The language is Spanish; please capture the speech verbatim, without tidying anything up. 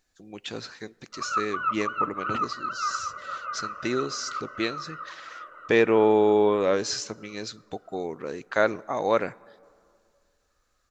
mucha gente que esté bien, por lo menos de sus sentidos, lo piense, pero a veces también es un poco radical. Ahora,